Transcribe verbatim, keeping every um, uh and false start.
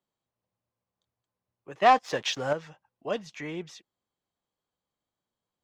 Without such love, one's dreams